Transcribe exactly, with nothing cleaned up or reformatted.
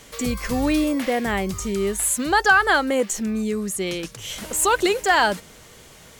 Die Queen der neunziger, Madonna mit Music. So klingt er.